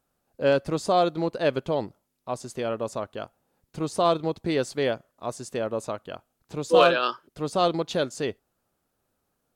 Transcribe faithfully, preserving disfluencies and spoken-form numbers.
Eh, Trossard mot Everton, assisterad av Saka. Trossard mot P S V, assisterad av Saka. Trossard, oh, ja. Trossard mot Chelsea.